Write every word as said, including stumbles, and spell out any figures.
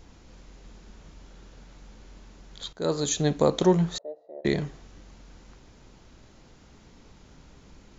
сказочный патруль все серии